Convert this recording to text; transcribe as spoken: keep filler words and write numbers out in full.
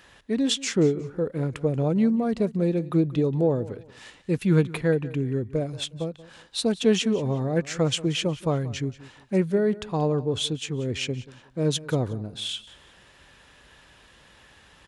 "It is true," her aunt went on, "you might have made a good deal more of it, if you had cared to do your best. But, such as you are, I trust we shall find you a very tolerable situation as governess."